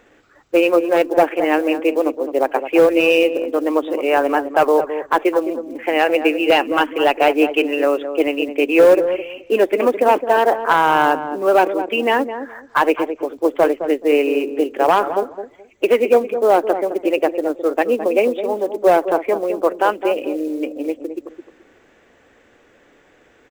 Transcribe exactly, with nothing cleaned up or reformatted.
Venimos de una época generalmente, bueno, pues de vacaciones, donde hemos eh, además estado haciendo generalmente vida más en la calle que en, los, que en el interior, y nos tenemos que adaptar a nuevas rutinas, a veces por supuesto al estrés del, del trabajo. Ese sería un tipo de adaptación que tiene que hacer nuestro organismo. Y hay un segundo tipo de adaptación muy importante en, en este tipo